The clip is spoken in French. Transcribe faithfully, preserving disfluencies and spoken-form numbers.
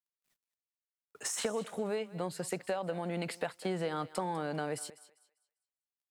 s'y retrouver dans ce secteur demande une expertise et un temps d'investissement.